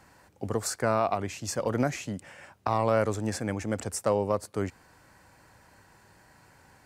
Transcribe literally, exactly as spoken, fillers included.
obrovská a liší se od naší, ale rozhodně si nemůžeme představovat to,